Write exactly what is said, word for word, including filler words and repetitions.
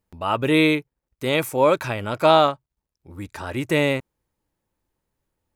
बाब रे, तें फळ खायनाका. विखारी तें.